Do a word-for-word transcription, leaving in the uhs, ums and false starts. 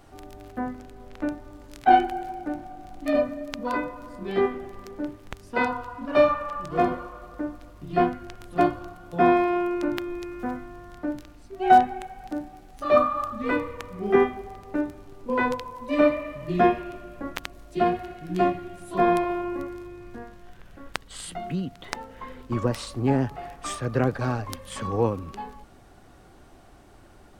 Спит, и во сне содрогается он.